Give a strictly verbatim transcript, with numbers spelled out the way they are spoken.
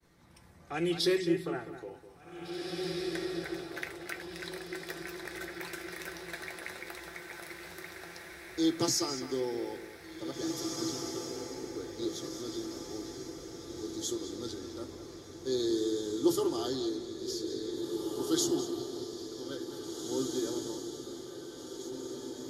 Anicelli Franco. E passando per la piazza, io sono di Magenta, molti sono di Magenta, e lo fermai e mi disse professore, molti erano